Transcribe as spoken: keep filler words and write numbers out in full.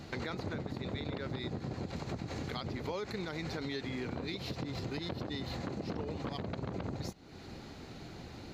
Ein ganz klein bisschen weniger weht. Gerade die Wolken da hinter mir, die richtig, richtig Sturm machen.